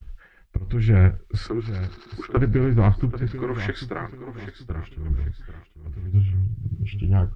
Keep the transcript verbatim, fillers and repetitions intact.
Protože jsem, už tady byli zástupci skoro všech stran, skoro všech stran. Ještě nějak